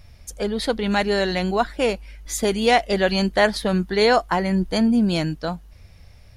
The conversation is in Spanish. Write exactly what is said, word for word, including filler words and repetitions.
El uso primario del lenguaje sería el orientar su empleo al entendimiento.